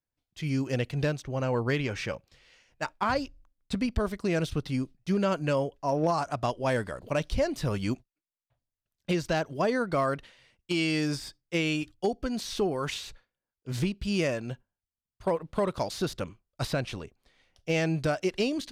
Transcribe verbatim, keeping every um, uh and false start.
to you in a condensed one-hour radio show. Now, I, to be perfectly honest with you, do not know a lot about WireGuard. What I can tell you is that WireGuard is a open source V P N pro- protocol system, essentially. And uh, it aims to